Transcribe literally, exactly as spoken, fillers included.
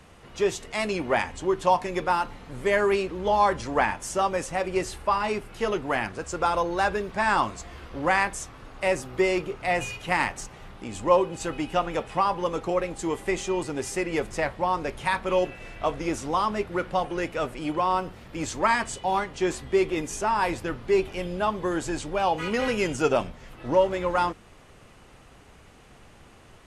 just any rats. We're talking about very large rats, some as heavy as five kilograms. That's about eleven pounds. Rats as big as cats. These rodents are becoming a problem, according to officials in the city of Tehran, the capital of the Islamic Republic of Iran. These rats aren't just big in size, they're big in numbers as well. Millions of them roaming around.